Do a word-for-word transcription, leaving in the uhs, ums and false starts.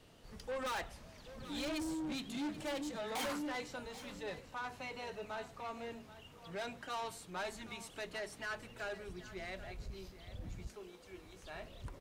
Alright, yes, we do catch a lot of snakes on this reserve. Pyfeeder, the most common, rinkels, Mozambique spitter, snouted cobra, which we have actually, which we still need to release, eh?